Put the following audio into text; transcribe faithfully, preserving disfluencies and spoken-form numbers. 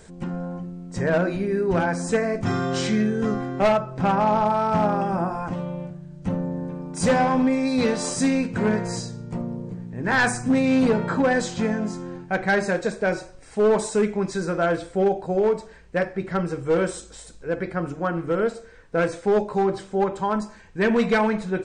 Tell you I set you apart. Tell me your secrets and ask me your questions. Okay, so it just does four sequences of those four chords. That becomes a verse. That becomes one verse. Those four chords four times. Then we go into the